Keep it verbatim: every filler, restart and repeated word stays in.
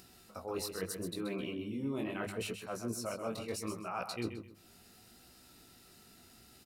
the Holy Spirit's been doing in you and in Archbishop Cozzens. So I'd love to hear some of that too.